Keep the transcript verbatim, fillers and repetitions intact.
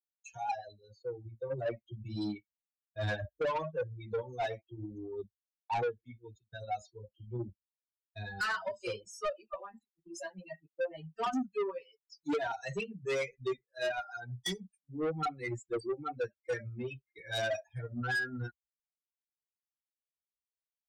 child, so we don't like to be uh, taught, and we don't like to other people to tell us what to do. Uh, ah, okay. So, so if I want to do something at when I don't do it. Yeah, I think the the uh, a good woman is the woman that can make uh, her man